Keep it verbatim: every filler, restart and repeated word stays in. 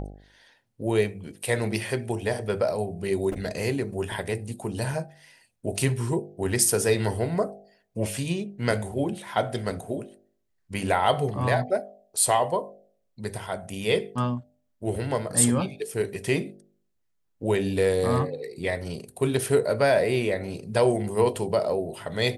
وكانوا بيحبوا اللعب بقى وب- والمقالب والحاجات دي كلها، وكبروا ولسه زي ما هم. وفي مجهول، حد مجهول بيلعبهم اه لعبة صعبة بتحديات، اه وهم ايوه مقسومين لفرقتين. وال اه يعني كل فرقة بقى ايه، يعني ده ومراته بقى وحماته